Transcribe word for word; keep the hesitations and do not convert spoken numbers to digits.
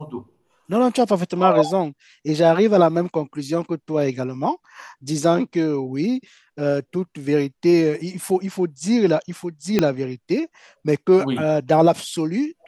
d'eau. Non, non, tu as parfaitement raison. Et j'arrive à la même conclusion que toi également, disant que oui, euh, toute vérité, il faut, il faut dire la, il faut dire la vérité, mais que oui. euh, dans l'absolu,